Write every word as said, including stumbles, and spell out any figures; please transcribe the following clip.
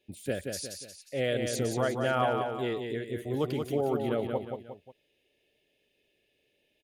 fixed. And, and so, so right, right now, now it, if we're looking, looking forward, forward, you know, you know